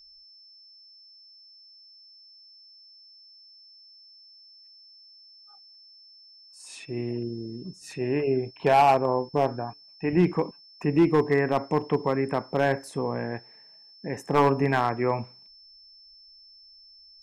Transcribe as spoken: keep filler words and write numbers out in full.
Sì, sì, chiaro. Guarda, ti dico, ti dico che il rapporto qualità-prezzo è, è straordinario.